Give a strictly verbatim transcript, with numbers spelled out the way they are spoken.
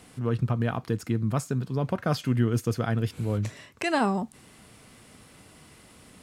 wir euch ein paar mehr Updates geben, was denn mit unserem Podcast-Studio ist, das wir einrichten wollen. Genau.